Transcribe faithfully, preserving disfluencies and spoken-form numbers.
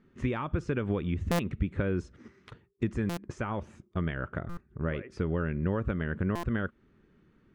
It's the opposite of what you think because it's in South America, right? right? So we're in North America. North America